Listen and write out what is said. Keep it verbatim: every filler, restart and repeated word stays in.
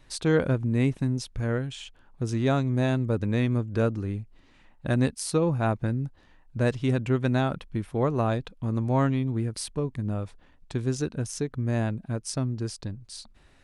Pastor of Nathan's parish was a young man by the name of Dudley, and it so happened that he had driven out before light on the morning we have spoken of to visit a sick man at some distance.